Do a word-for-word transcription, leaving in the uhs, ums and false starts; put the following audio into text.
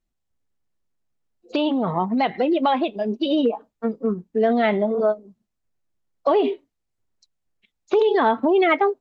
จริงเหรอแบบไม่มีเบอร์เห็นบางที่อ่ะอืมอืมเรื่องงานเรื่องเงินโอ้ยจริงเหรอเฮ้ยนาต้อง